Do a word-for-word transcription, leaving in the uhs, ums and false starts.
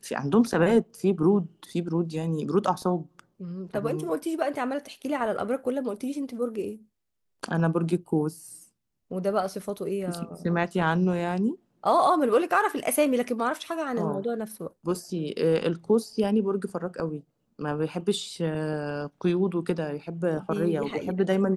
في عندهم ثبات، في برود في برود يعني برود اعصاب. مم. طب وانت ما فاهماني؟ قلتيش بقى، انت عماله تحكي لي على الابراج كلها، ما قلتليش انت برج ايه؟ انا برج القوس. وده بقى صفاته ايه س- يا؟ سمعتي عنه يعني؟ اه اه، ما انا بقولك اعرف الاسامي لكن ما اعرفش حاجه عن اه الموضوع نفسه بقى. بصي، آه، القوس يعني برج فراك قوي، ما بيحبش آه، قيود وكده، يحب دي حرية دي وبيحب حقيقه. دايما